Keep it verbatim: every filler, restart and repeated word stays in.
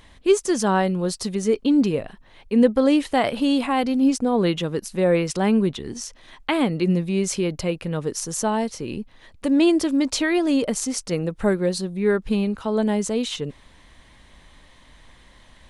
His design was to visit India, in the belief that he had in his knowledge of its various languages, and in the views he had taken of its society, the means of materially assisting the progress of European colonization.